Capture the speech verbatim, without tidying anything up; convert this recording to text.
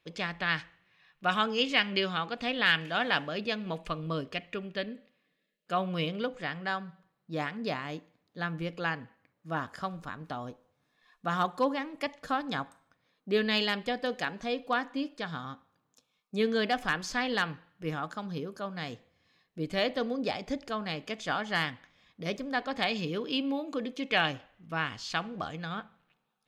của cha ta. Và họ nghĩ rằng điều họ có thể làm đó là bởi dân một phần mười cách trung tín, cầu nguyện lúc rạng đông, giảng dạy, làm việc lành và không phạm tội. Và họ cố gắng cách khó nhọc. Điều này làm cho tôi cảm thấy quá tiếc cho họ. Nhiều người đã phạm sai lầm vì họ không hiểu câu này. Vì thế tôi muốn giải thích câu này cách rõ ràng để chúng ta có thể hiểu ý muốn của Đức Chúa Trời và sống bởi nó.